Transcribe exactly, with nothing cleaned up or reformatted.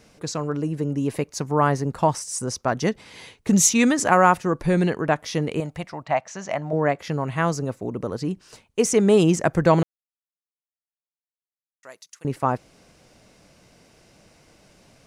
focus on relieving the effects of rising costs this budget. Consumers are after a permanent reduction in petrol taxes and more action on housing affordability. S M Es are predominantly rate to twenty-five.